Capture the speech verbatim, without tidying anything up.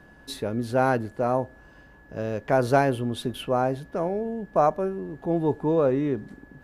amizade e tal, é, casais homossexuais. Então o Papa convocou aí